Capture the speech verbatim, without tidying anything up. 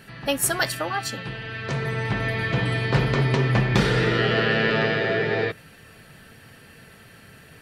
Thanks so much for watching!